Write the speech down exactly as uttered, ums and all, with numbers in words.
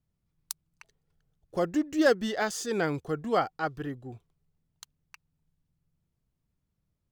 Kwadu dua bi ase na nkwadu a abere gu.